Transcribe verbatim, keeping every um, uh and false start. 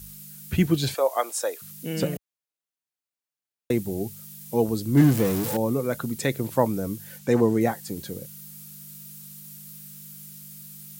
people just felt unsafe. Mm. So table or was moving or looked like could be taken from them, they were reacting to it.